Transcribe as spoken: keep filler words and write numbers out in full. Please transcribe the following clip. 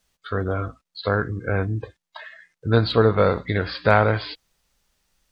for the start and end, and then sort of a you know status